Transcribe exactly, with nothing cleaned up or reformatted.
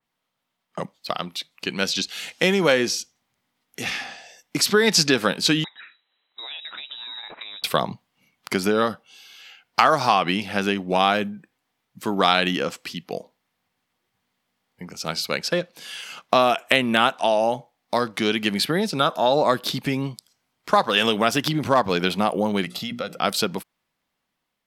Oh, sorry, I'm getting messages. Anyways, experience is different. So you from because there are our hobby has a wide variety of people. I think that's the nicest way I can say it. Uh, and not all are good at giving experience, and not all are keeping properly. And look, when I say keeping properly, there's not one way to keep. I've said before.